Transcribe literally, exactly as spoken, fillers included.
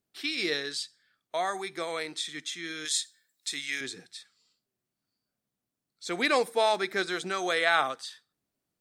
key is, are we going to choose to use it? So we don't fall because there's no way out.